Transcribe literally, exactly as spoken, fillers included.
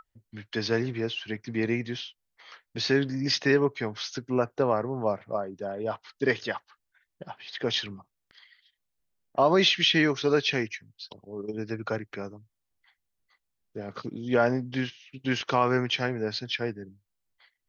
Müptezel gibi ya, sürekli bir yere gidiyorsun. Mesela listeye bakıyorum. Fıstıklı latte var mı? Var. Hayda yap. Direkt yap. Yap, hiç kaçırma. Ama hiçbir şey yoksa da çay içiyorum mesela. O öyle de bir garip bir adam. Yani, yani düz düz kahve mi çay mı dersen çay derim.